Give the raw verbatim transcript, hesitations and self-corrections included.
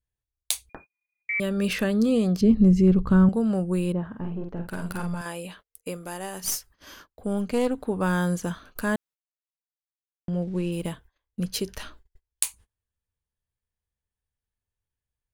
Enyamaishwa nyingi nizirukanga omu bwira ah'eitaka nka maaya, embaraasi kwonka erikubanza kandi omu bwira ni Chita.